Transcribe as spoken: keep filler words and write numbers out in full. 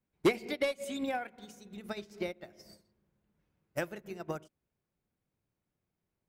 Yesterday, seniority signifies status. Everything about